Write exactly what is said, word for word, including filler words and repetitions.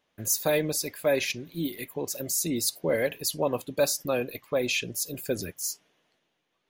Einstein's famous equation E equals mc squared is one of the best known equations in physics.